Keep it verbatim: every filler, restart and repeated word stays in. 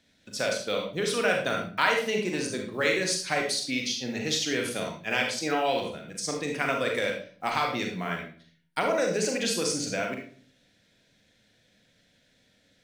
the test, Bill. Here's what I've done. I think it is the greatest hype speech in the history of film, and I've seen all of them. It's something kind of like a, a hobby of mine. I want to, let me just listen to that. We,